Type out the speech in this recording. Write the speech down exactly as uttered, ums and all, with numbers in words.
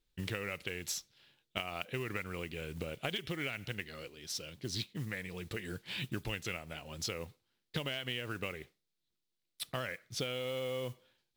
code updates, uh, it would have been really good. But I did put it on Pindigo at least, so because you manually put your your points in on that one. So come at me, everybody. All right, so